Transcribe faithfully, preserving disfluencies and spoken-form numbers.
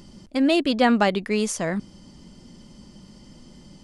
It may be done by degree, sir.